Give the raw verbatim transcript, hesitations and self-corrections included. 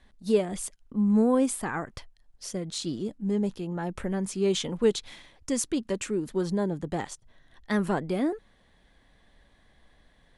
"Yes, Moissart," said she, mimicking my pronunciation, which, to speak the truth, was none of the best. "And what then?"